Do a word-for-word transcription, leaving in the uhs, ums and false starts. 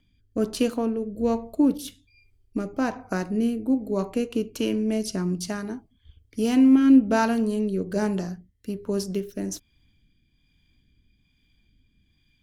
ociko lugwok kuc mapatpat ni gugwokke ki tim me camo cana pien man balo nying Uganda People's Defence